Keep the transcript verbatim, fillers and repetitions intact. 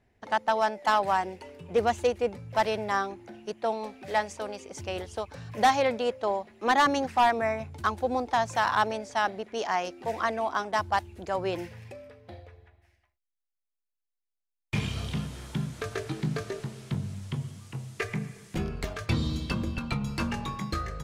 Katawan-tawan, devastated pa rin ng itong Lanzones scale. So dahil dito, maraming farmer ang pumunta sa amin sa B P I kung ano ang dapat gawin.